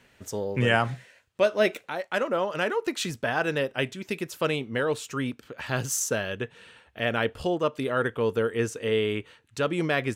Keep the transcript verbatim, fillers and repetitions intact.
canceled. Yeah. And, but like, I, I don't know. And I don't think she's bad in it. I do think it's funny. Meryl Streep has said, and I pulled up the article, there is a W Magazine